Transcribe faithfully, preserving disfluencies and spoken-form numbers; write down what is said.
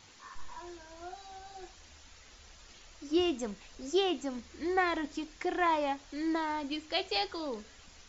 Едем, едем на руки края на дискотеку.